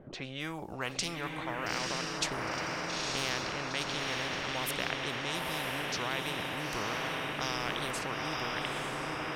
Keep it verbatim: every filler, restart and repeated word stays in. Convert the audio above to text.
to you renting your car out on a tour and, and making an income off that. It may be you driving Uber, uh, you know, for Uber,